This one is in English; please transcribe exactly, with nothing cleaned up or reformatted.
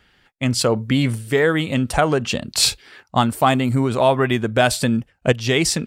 And so be very intelligent on finding who is already the best in adjacent